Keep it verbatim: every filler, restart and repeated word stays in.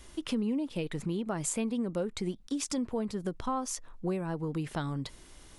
Communicate with me by sending a boat to the eastern point of the pass where I will be found.